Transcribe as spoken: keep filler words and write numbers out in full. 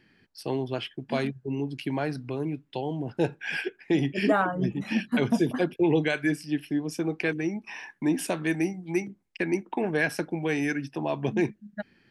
Somos, acho que, o país do mundo que mais banho toma. E, Verdade. e aí você vai para um lugar desse de frio, você não quer nem, nem saber, nem, nem quer nem conversa com o banheiro de tomar banho.